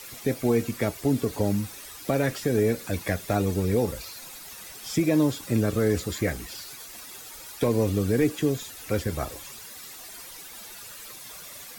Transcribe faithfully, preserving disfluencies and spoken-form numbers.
artepoética punto com para acceder al catálogo de obras. Síganos en las redes sociales. Todos los derechos reservados.